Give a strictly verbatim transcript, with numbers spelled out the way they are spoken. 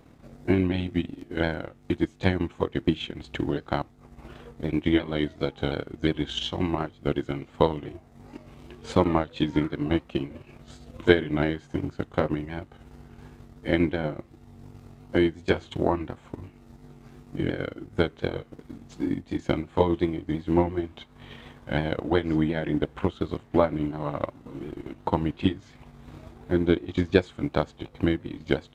and maybe uh, it is time for Egyptians to wake up and realize that uh, there is so much that is unfolding, so much is in the making, very nice things are coming up, and uh, it's just wonderful yeah, that uh, it is unfolding at this moment uh, when we are in the process of planning our uh, committees, and uh, it is just fantastic. Maybe it's just